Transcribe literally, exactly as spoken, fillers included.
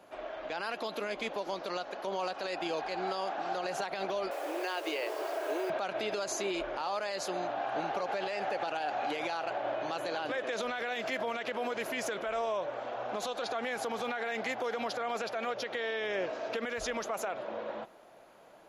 Ganar contra un equipo contra la, como el Atlético, que no, no le sacan gol nadie. Un partido así ahora es un, un propelente para llegar más adelante. Atlético es un gran equipo, un equipo muy difícil, pero nosotros también somos un gran equipo y demostramos esta noche que, que merecemos pasar.